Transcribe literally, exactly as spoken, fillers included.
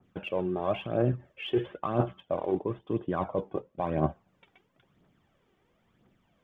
John Marshall, Schiffsarzt war Augustus Jacob Beyer.